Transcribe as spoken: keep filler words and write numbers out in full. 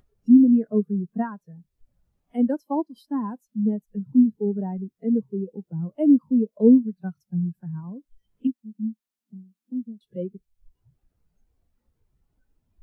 die manier over je praten. En dat valt of staat met een goede voorbereiding en een goede opbouw en een goede overdracht van je verhaal. Ik heb niet vanzelfsprekend